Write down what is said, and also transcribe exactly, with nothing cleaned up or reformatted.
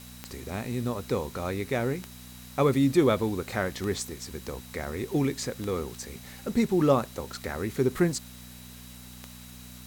Do that? You're not a dog, are you, Gary? However, you do have all the characteristics of a dog, Gary, all except loyalty. And people like dogs, Gary, for the principle